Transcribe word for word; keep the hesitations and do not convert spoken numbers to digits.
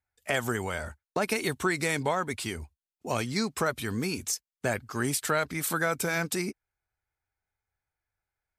everywhere, like at your pregame barbecue. While you prep your meats, that grease trap you forgot to empty